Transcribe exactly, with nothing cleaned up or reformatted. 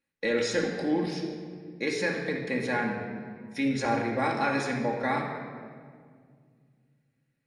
El seu curs és serpentejant fins a arribar a desembocar